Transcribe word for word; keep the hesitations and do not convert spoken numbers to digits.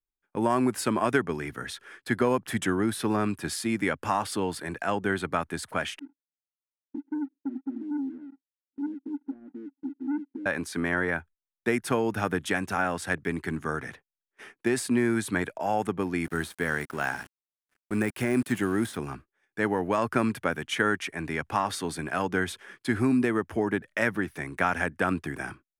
along with some other believers, to go up to Jerusalem to see the apostles and elders about this question. In Samaria, they told how the Gentiles had been converted. This news made all the believers very glad. When they came to Jerusalem, they were welcomed by the church and the apostles and elders, to whom they reported everything God had done through them.